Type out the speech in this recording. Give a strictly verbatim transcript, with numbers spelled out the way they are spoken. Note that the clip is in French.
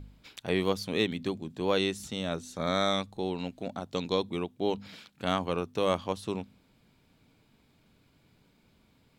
Aí vosso e mi dogo do aí sim azan ko no com atongo gwiropo kan roto a hosuru